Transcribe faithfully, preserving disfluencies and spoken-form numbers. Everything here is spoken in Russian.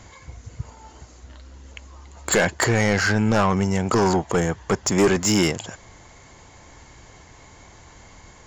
Какая жена у меня глупая, подтверди это.